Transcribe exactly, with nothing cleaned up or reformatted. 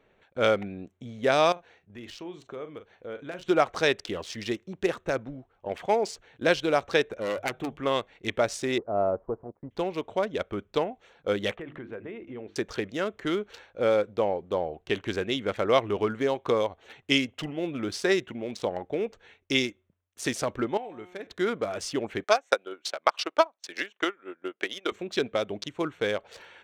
Hem, il y a des choses comme, heu, l'âge de la retraite qui est un sujet hyper tabou en France. L'âge de la retraite, heu, à taux plein est passé à soixante-huit ans, je crois, il y a peu de temps, heu, il y a quelques années et on sait très bien que, heu, dans dans quelques années, il va falloir le relever encore et tout le monde le sait et tout le monde s'en rend compte et c'est simplement le fait que, bah, si on le fait pas, ça ne ça marche pas. C'est juste que le le pays ne fonctionne pas, donc il faut le faire.